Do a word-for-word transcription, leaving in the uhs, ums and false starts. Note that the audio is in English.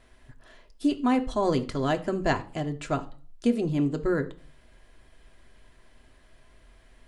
Keep my Polly till I come back, added Trot, giving him the bird.